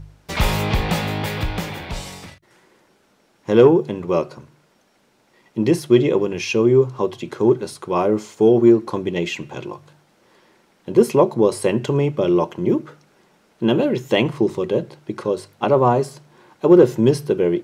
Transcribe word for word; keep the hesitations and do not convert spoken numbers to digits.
Hello and welcome. In this video I want to show you how to decode a Squire four-wheel combination padlock. And this lock was sent to me by LockNoob, and I'm very thankful for that, because otherwise I would have missed a very